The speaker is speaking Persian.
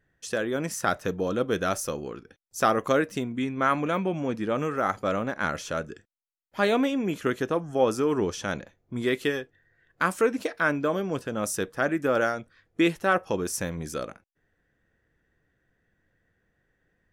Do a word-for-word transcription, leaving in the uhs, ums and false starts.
مشتریانی سطح بالا به دست آورده. سر و کار تیم بین معمولاً با مدیران و رهبران ارشده. پیام این میکروکتاب واضح و روشنه. میگه که افرادی که اندام متناسبتری دارن بهتر پا به سن میذارن.